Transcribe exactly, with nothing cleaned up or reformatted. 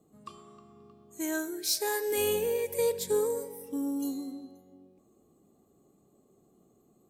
留下你的祝福。